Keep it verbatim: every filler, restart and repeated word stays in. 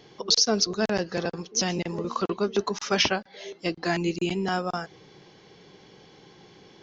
usanzwe ugaragara cyane mu bikorwa byo gufasha, yaganiriye n'abana.